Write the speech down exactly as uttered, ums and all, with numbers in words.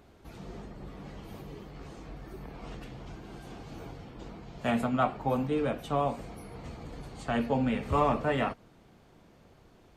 แต่สำหรับคนที่แบบชอบใช้โปรเมทก็ถ้าอยาก